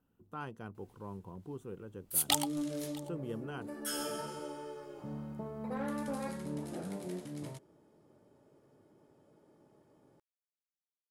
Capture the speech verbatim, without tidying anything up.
ใต้การปกครองของผู้สำเร็จราชการซึ่งมีอำนาจ